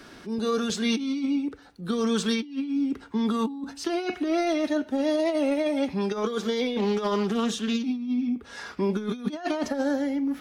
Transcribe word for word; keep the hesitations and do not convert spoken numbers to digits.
Go to sleep, go to sleep, go sleep, little pig. Go to sleep, gone to sleep. Go get a time.